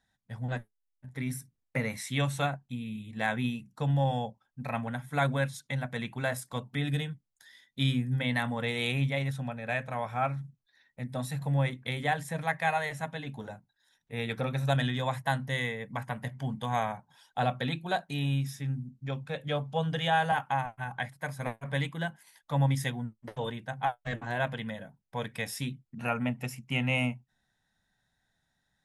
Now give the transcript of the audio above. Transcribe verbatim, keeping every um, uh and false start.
Es una actriz preciosa y la vi como Ramona Flowers en la película de Scott Pilgrim y me enamoré de ella y de su manera de trabajar. Entonces, como e- ella al ser la cara de esa película, eh, yo creo que eso también le dio bastante, bastantes puntos a, a la película y sin, yo, que- yo pondría a, la, a, a esta tercera película como mi segunda favorita, además de la primera, porque sí, realmente sí tiene